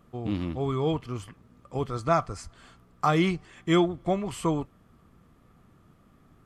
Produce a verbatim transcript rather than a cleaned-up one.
ou, uhum. ou em outros, outras datas, aí eu, como sou